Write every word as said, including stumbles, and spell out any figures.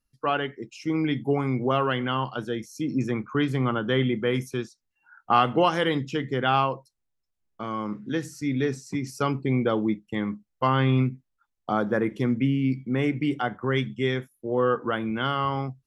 product extremely going well right now, as I see is increasing on a daily basis. Uh, go ahead and check it out. Um, let's see, let's see something that we can find uh, that it can be maybe a great gift for right now.